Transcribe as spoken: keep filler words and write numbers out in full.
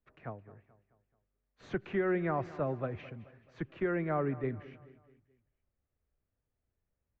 of Calvary. Securing our salvation, securing our redemption.